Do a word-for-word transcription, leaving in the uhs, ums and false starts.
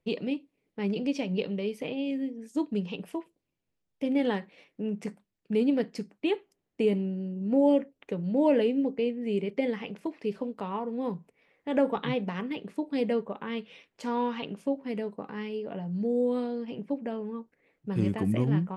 nghiệm ấy, và những cái trải nghiệm đấy sẽ giúp mình hạnh phúc. Thế nên là ừ, thực nếu như mà trực tiếp tiền mua, kiểu mua lấy một cái gì đấy tên là hạnh phúc thì không có, đúng không? Nó đâu có ai bán hạnh phúc, hay đâu có ai cho hạnh phúc, hay đâu có ai gọi là mua hạnh phúc đâu, đúng không? Mà người Ừ, ta cũng sẽ là đúng. có